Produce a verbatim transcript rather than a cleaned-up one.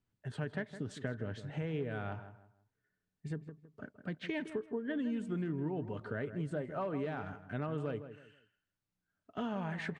And so I texted the scheduler. I said, hey, uh, I said, by, by chance, we're, we're going to use the new rule book, right? And he's like, oh, yeah. And I was like, oh, I should